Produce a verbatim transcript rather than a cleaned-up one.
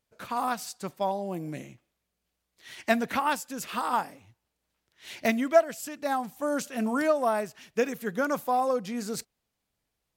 cost to following me. And the cost is high. And you better sit down first and realize that if you're going to follow Jesus,